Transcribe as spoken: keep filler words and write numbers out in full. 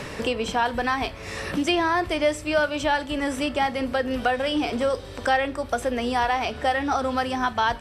कि विशाल बना है। जी हाँ, तेजस्वी और विशाल की नज़दीकियाँ दिन पर दिन बढ़ रही हैं, जो करण को पसंद नहीं आ रहा है। करण और उमर यहाँ बात